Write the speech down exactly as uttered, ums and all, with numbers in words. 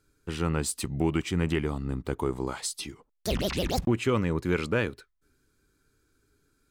Жадность, будучи наделенным такой властью. Ученые утверждают,